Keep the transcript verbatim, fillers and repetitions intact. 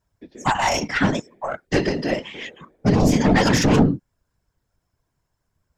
下来看了一会儿，对对对，我就记得那个时候。